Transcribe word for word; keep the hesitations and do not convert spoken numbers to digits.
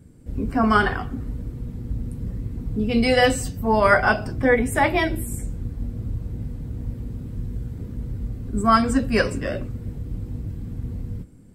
Come on out. You can do this for up to thirty seconds, as long as it feels good.